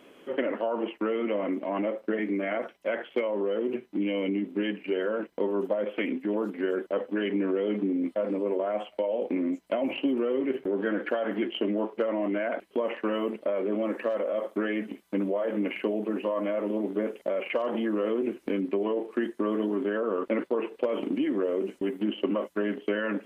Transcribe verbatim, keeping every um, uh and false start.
Looking at Harvest Road on, on upgrading that. Excel Road, you know, a new bridge there. Over by Saint George, they're upgrading the road and adding a little asphalt. And Elm Slough Road, we're going to try to get some work done on that. Flush Road, uh, they want to try to upgrade and widen the shoulders on that a little bit. Uh, Shoggy Road and Doyle Creek Road over there. And, of course, Pleasant View Road. We'd do some upgrades there. And